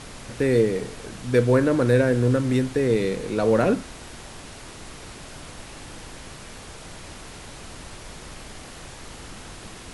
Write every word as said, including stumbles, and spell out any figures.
de, de buena manera en un ambiente laboral.